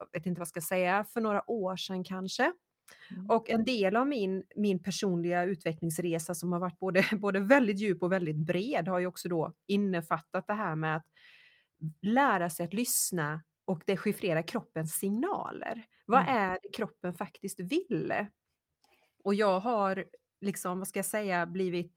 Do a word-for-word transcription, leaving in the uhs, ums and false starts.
vet inte vad jag ska säga, för några år sedan kanske. Mm. Och en del av min, min personliga utvecklingsresa som har varit både, både väldigt djup och väldigt bred har ju också då innefattat det här med att lära sig att lyssna och dechiffrera kroppens signaler. Mm. Vad är det kroppen faktiskt vill? Och jag har liksom, vad ska jag säga, blivit